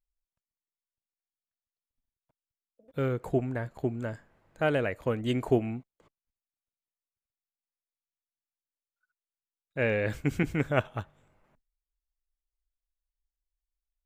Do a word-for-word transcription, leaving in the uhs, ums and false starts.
เออคุ้มนะคุ้มนะถ้าหลายๆคนยิ่งคุ้มเออ